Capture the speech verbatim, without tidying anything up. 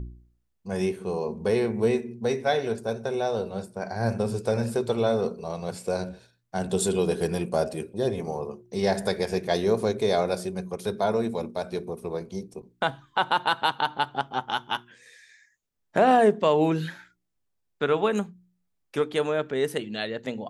Me dijo, ve, ve, ve y tráelo, está en tal lado, no está. Ah, entonces está en este otro lado. No, no está. Ah, entonces lo dejé en el patio. Ya ni modo. Y hasta que se cayó fue que ahora sí mejor se paró y fue al patio por su banquito. Ay, Paul. Pero bueno, creo que ya me voy a pedir desayunar, ya tengo